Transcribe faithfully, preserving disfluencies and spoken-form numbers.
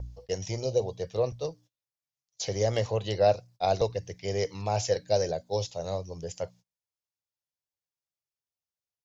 porque entiendo de bote pronto, sería mejor llegar a algo que te quede más cerca de la costa, ¿no? Donde está